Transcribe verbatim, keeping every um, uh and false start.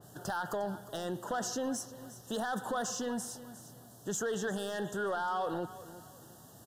tackle. And questions, if you have questions, just raise your hand throughout and we'll